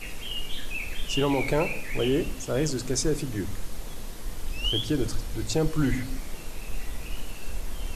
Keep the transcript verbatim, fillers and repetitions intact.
S'il en manque un, vous voyez, ça risque de se casser la figure. Le trépied ne, ne tient plus.